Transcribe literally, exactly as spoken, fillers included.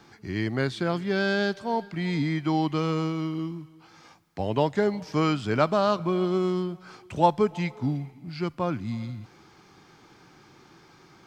et mes serviettes remplies d'odeur. Pendant qu'elle me faisait la barbe, trois petits coups, je pâlis.